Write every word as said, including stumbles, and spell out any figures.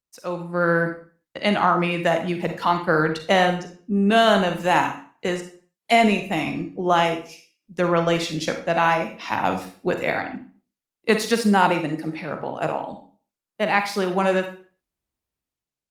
over an army that you had conquered, and none of that is anything like the relationship that I have with Aaron. It's just not even comparable at all. And actually, one of the